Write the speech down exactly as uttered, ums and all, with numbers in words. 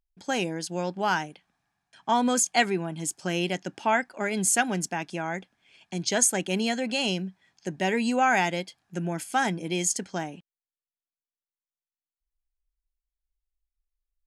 players worldwide. Almost everyone has played at the park or in someone's backyard, and just like any other game, the better you are at it, the more fun it is to play.